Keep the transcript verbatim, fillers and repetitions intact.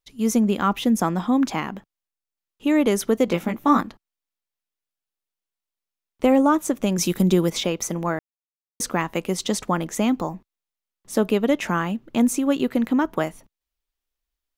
using the options on the Home tab. Here it is with a different font. There are lots of things you can do with shapes in Word. This graphic is just one example. So give it a try and see what you can come up with.